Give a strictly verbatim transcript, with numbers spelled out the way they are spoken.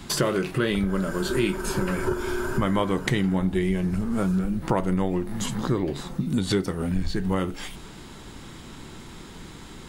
Started playing when I was eight. Uh, my mother came one day and, and brought an old little zither, and I said, well,